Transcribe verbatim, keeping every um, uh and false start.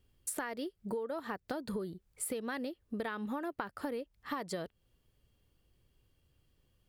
ସାରି ଗୋଡ଼ ହାତ ଧୋଇ ସେମାନେ ବ୍ରାହ୍ମଣ ପାଖରେ ହାଜର।